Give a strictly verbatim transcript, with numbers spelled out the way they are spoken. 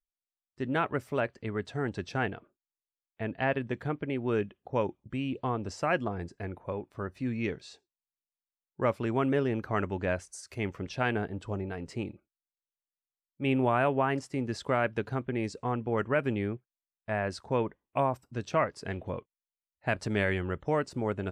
did not reflect a return to China, and added the company would, quote, be on the sidelines, end quote, for a few years. Roughly one million Carnival guests came from China in twenty nineteen. Meanwhile, Weinstein described the company's onboard revenue as, quote, off the charts, end quote. Habtemariam reports more than a